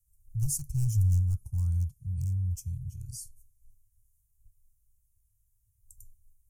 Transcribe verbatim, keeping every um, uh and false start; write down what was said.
This occasionally required name changes.